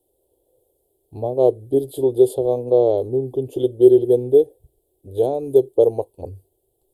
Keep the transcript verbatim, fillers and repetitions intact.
Мага бир жыл жашаганга мүмкүнчүлүк берилгенде, жан деп бармакмын.